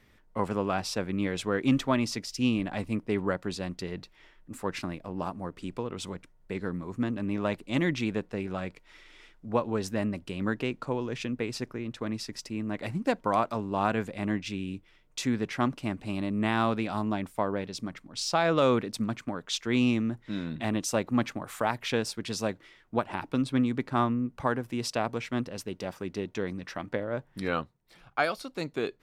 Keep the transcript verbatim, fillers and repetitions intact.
over the last seven years, where in twenty sixteen, I think they represented, unfortunately, a lot more people. It was a much bigger movement, and the like energy that they like, what was then the Gamergate coalition basically in twenty sixteen, like I think that brought a lot of energy to the Trump campaign. And now the online far right is much more siloed, it's much more extreme, mm. and it's like much more fractious, which is like what happens when you become part of the establishment, as they definitely did during the Trump era. Yeah. I also think that